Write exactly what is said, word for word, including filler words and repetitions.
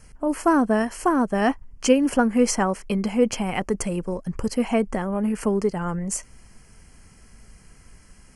"Oh, father, father!" Jane flung herself into her chair at the table and put her head down on her folded arms.